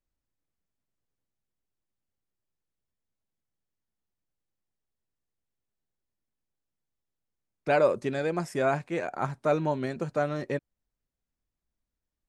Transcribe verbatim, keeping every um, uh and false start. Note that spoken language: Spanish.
Claro, tiene demasiadas que hasta el momento están en